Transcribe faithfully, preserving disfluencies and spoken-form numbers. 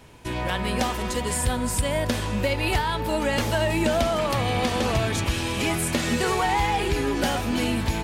Ride me off into the sunset, baby, I'm forever yours. It's the way you love me.